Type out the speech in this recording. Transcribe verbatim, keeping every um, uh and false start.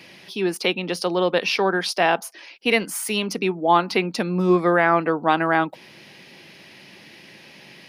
He was taking just a little bit shorter steps. He didn't seem to be wanting to move around or run around.